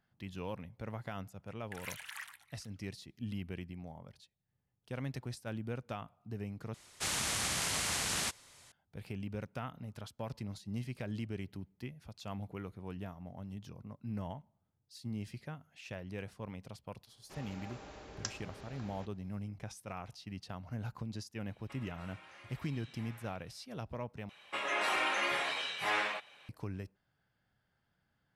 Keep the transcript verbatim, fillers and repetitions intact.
tutti i giorni, per vacanza, per lavoro, è sentirci liberi di muoverci. Chiaramente questa libertà deve incrociare, perché libertà nei trasporti non significa liberi tutti, facciamo quello che vogliamo ogni giorno, no, significa scegliere forme di trasporto sostenibili per riuscire a fare in modo di non incastrarci, diciamo, nella congestione quotidiana e quindi ottimizzare sia la propria collettiva.